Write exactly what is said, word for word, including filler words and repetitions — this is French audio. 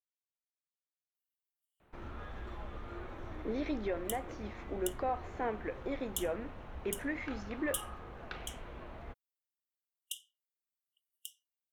L'iridium natif ou le corps simple iridium est plus fusible